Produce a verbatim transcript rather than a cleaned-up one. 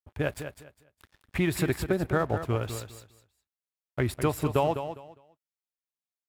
pit. Peter said, explain the parable to us. Are you still so dull?